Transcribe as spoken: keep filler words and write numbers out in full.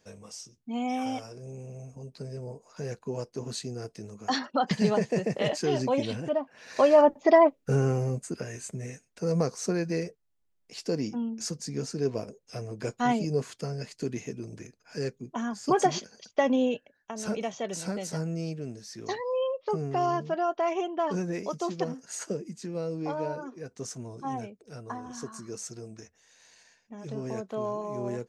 ございます。いねえ。やー、うん、本当にでも早く終わってほしいなっていうのが あ、わかります。正直な、親つらい。親はつらい。うん、辛いですね。ただまあ、それで一人うん。卒業すれば、あの、学はい。費の負担が一人減るんで、早くあ、まだ卒業、し下に、あの、いさ、らっしゃるんですさ、ね、じゃあ。三人いるんです3よ。人、そっうか、そん。れは大変だ。それで一番、お父さん。そう、一番上があやっとその、あ、いな、はい。あの、卒ああ、業するんで、なるほようやく、ようやど。